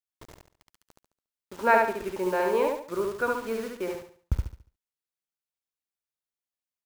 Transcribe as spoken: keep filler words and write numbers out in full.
Знаки препинания в русском языке.